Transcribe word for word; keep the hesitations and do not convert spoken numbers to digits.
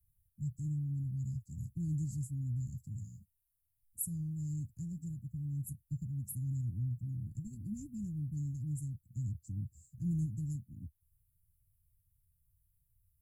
like In a Woman right after that. No, Indigenous Woman right after that. So like I looked it up a couple months, a couple weeks ago, and I don't remember anymore. I think it, it may be November, and that means that they're like June. I mean, no, they're like